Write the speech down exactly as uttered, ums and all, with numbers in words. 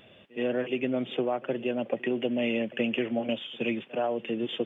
ir lyginant su vakar diena papildomai penki žmonės užsiregistravo tai viso